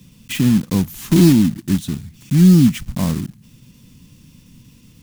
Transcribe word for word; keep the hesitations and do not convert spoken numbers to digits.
of food is a huge part